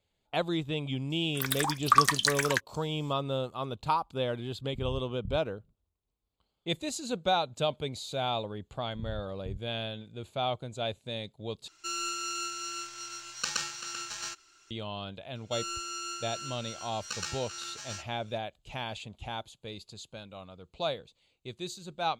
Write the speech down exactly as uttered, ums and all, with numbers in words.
everything you need, maybe just looking for a little cream on the on the top there to just make it a little bit better. If this is about dumping salary primarily, then the Falcons, I think, will t- beyond and wipe that money off the books and have that cash and cap space to spend on other players. If this is about